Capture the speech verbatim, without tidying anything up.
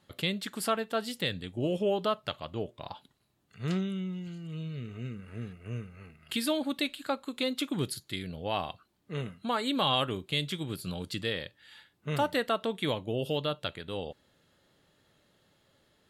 建築された時点で合法だったかどうか。うーん、うん、うん、うん。既存不適格建築物っていうのは、うん、まあ今ある建築物のうちで、建てた時は合法だったけど、